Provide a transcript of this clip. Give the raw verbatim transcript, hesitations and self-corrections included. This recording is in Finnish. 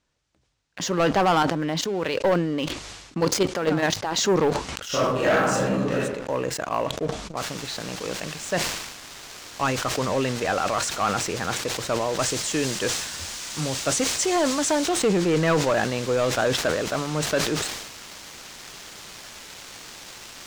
sulla oli tavallaan tämmöinen suuri onni, mutta sitten oli myös tämä suru. Sokea, se tietysti oli se alku, varsinkin se niin kuin jotenkin se aika, kun olin vielä raskaana siihen asti, kun se vauva sitten syntyi. Mutta sitten siihen mä sain tosi hyviä neuvoja niin kuin joltain ystäviltä. Mä muistan, että yksi